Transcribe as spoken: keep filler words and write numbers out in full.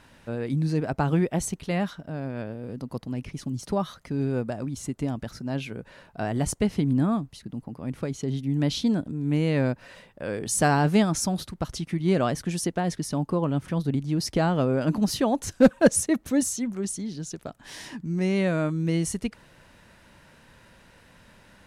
Euh, il nous est apparu assez clair, euh, donc quand on a écrit son histoire, que bah oui, c'était un personnage euh, à l'aspect féminin, puisque donc encore une fois, il s'agit d'une machine, mais euh, euh, ça avait un sens tout particulier. Alors, est-ce que je sais pas, est-ce que c'est encore l'influence de Lady Oscar euh, inconsciente? C'est possible aussi, je sais pas. Mais, euh, mais c'était